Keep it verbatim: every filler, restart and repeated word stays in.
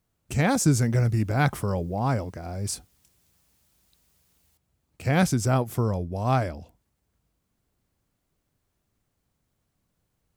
Cass isn't going to be back for a while, guys. Cass is out for a while.